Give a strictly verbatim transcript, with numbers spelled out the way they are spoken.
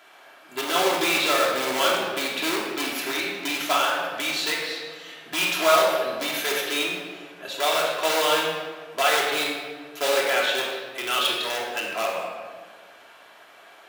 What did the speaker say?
The known Bs are B one, B two, B three, B five, B six, B twelve, and B fifteen, as well as choline, biotin, folic acid, inositol, and P A B A.